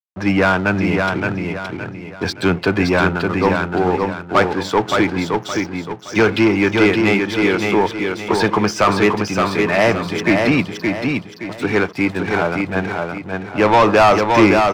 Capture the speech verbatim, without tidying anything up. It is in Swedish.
Adriana Nekli. Jag struntade gärna med dem och Whitelist också i livet. Gör det, gör det, nej, gör det och så. Och sen kommer samvetet in och säger nej, du ska ju dit, du ska ju dit. Och så hela tiden här. Men jag valde alltid